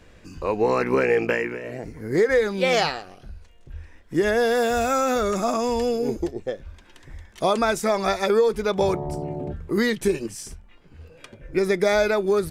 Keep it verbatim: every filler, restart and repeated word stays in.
Award-winning, baby. Hit him. Yeah. Yeah. All my song, I, I wrote it about real things. There's a guy that was